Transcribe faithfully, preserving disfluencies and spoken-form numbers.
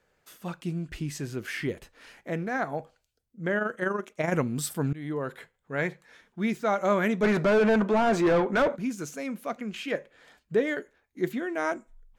Fucking pieces of shit. And now, Mayor Eric Adams from New York, right? We thought, oh, anybody's better than de Blasio. Nope, he's the same fucking shit. They're, if you're not